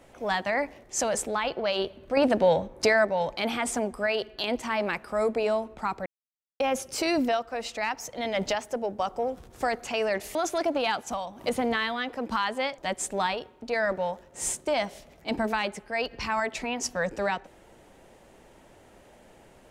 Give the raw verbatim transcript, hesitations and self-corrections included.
leather, so it's lightweight, breathable, durable, and has some great antimicrobial properties. It has two Velcro straps and an adjustable buckle for a tailored fit. Let's look at the outsole. It's a nylon composite that's light, durable, stiff, and provides great power transfer throughout the